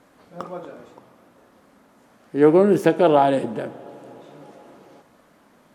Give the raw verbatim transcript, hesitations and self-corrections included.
يقولون استقر عليه الدم.